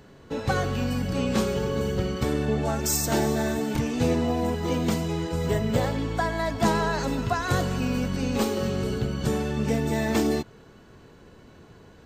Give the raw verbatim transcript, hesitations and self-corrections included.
Pag-ibig, huwag sanang limutin, ganyan talaga ang pag-ibig, ganyan.